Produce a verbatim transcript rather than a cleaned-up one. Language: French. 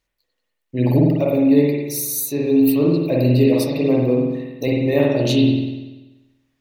Le groupe Avenged Sevenfold a dédié leur cinquième album, Nightmare, à Jimmy.